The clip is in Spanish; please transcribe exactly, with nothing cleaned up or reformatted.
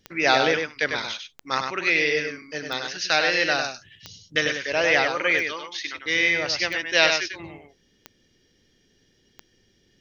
olvidable es un temazo. Más porque el, el man se sale de la, de la esfera de algo reggaetón, sino que básicamente hace como